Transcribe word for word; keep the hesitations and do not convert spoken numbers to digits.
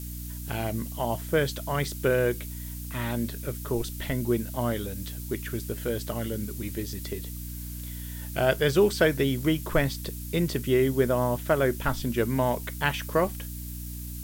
um, our first iceberg, and of course Penguin Island, which was the first island that we visited. Uh, there's also the request interview with our fellow passenger Mark Ashcroft.